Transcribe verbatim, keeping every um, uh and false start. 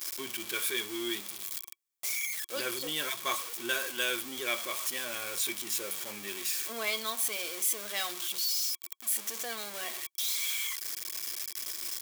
Oui, tout à fait, oui, oui. L'avenir appart- la, l'avenir appartient à ceux qui savent prendre des risques. Ouais, non, c'est, c'est vrai en plus. C'est totalement vrai.